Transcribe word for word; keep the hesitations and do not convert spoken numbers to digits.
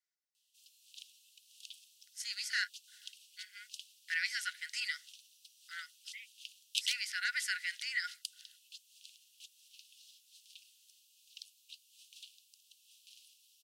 Sí, Visa. Uh-huh. Pero Visa es argentino, ¿o no? Sí. Sí, Bizarrap es argentino.